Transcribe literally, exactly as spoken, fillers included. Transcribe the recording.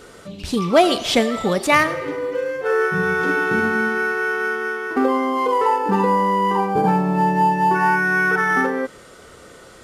品味生活家。